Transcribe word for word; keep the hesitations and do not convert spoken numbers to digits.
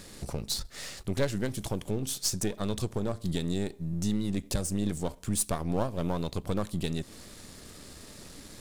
compte. Donc là, je veux bien que tu te rendes compte, c'était un entrepreneur qui gagnait dix mille, quinze mille, voire plus par mois, vraiment un entrepreneur qui gagnait